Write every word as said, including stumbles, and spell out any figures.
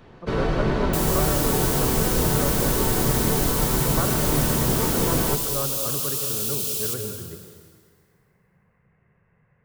అణు పరీక్షలను నిర్వహించింది.